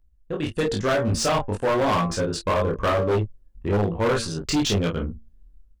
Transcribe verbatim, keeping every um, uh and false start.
"He'll be fit to drive himself before long," said his father proudly. "The old horse is a teaching of him."